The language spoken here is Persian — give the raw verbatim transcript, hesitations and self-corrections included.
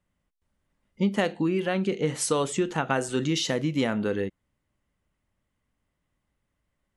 این تک‌گویی رنگ احساسی و تغزلی شدیدی هم داره.